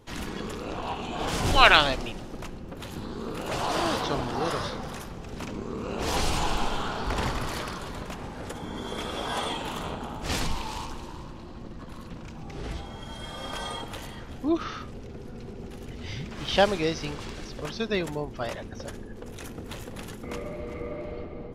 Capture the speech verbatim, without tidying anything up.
Fuera de mí. Son muy duros. Uff. Y ya me quedé sin cosas. Por suerte hay un bonfire acá cerca.